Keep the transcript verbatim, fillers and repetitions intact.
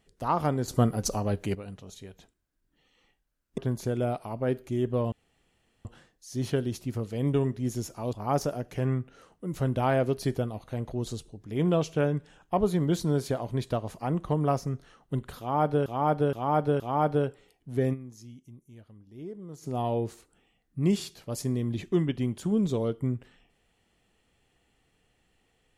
Daran ist man als Arbeitgeber interessiert. Potenzielle Arbeitgeber sicherlich die Verwendung dieses Ausdrucks erkennen und von daher wird sie dann auch kein großes Problem darstellen, aber Sie müssen es ja auch nicht darauf ankommen lassen und gerade, gerade, gerade, gerade, wenn Sie in Ihrem Lebenslauf nicht, was Sie nämlich unbedingt tun sollten,